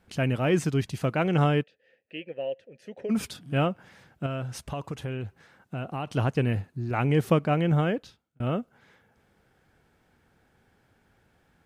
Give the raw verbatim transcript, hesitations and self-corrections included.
kleine Reise durch die Vergangenheit, Gegenwart und Zukunft. Ja, äh, das Parkhotel äh, Adler hat ja eine lange Vergangenheit. Ja.